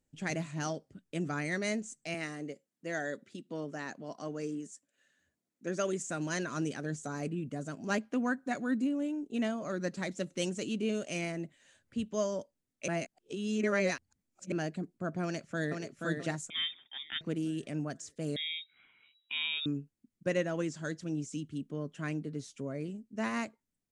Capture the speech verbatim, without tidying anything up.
try to help environments. And there are people that will always, there's always someone on the other side who doesn't like the work that we're doing, you know, or the types of things that you do. And people, I, either way, I'm a proponent for, for justice, equity, and what's fair. Um, but it always hurts when you see people trying to destroy that